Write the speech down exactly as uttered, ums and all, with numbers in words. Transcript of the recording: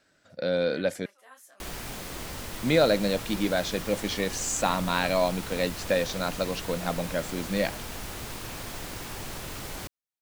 ö, lefő. Mi a legnagyobb kihívás egy profi séf számára, amikor egy teljesen átlagos konyhában kell főznie?